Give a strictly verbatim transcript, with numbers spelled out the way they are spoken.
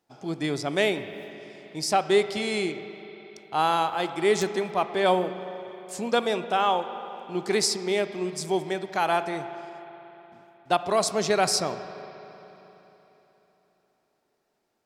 por Deus, amém? Em saber que a, a igreja tem um papel fundamental no crescimento, no desenvolvimento do caráter da próxima geração.